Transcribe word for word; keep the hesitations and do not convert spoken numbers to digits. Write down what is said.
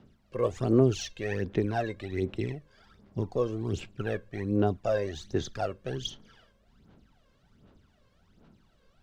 Προφανώς και την άλλη Κυριακή ο κόσμος πρέπει να πάει στις κάλπες